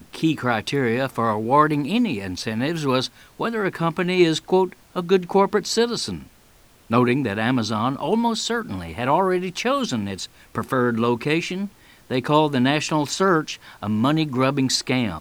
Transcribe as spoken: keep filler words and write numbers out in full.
Key criteria for awarding any incentives was whether a company is, quote, a good corporate citizen, noting that Amazon almost certainly had already chosen its preferred location. They called the national search a money-grubbing scam.